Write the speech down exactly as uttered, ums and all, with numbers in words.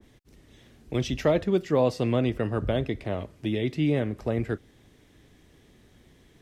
When she tried to withdraw some money from her bank account, the A T M claimed her